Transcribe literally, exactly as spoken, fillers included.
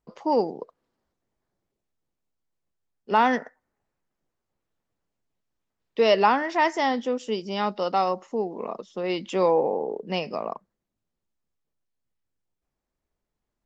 pug 狼人对狼人杀现在就是已经要得到 approve 了，所以就那个了。